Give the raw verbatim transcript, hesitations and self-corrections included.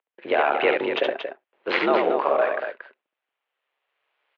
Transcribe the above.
Ja pierniczę. Znowu korek.